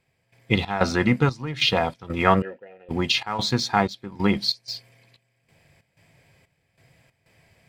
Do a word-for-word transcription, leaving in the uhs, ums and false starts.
It has the deepest lift shaft on the underground and which houses high-speed lifts.